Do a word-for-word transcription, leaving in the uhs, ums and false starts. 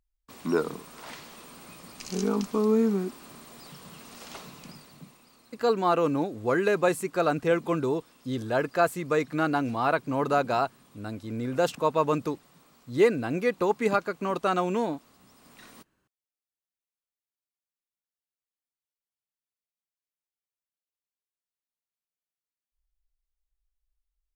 No. I don't believe it. Bicycle ಮಾರೋನು ಒಳ್ಳೆ bicycle ಅಂತ ಹೇಳ್ಕೊಂಡು ಈ ಲಡ್ಕಾಸಿ ಬೈಕ್ನ ನಂಗ್ ಮಾರಕ್ ನೋಡ್ದಾಗ ನಂಗ್ ಇನ್ನಿಲ್ದಷ್ಟ್ ಕೋಪ ಬಂತು. ಏನ್ ನಂಗೆ ಟೋಪಿ ಹಾಕಕ್ ನೋಡ್ತಾನವ್ನು?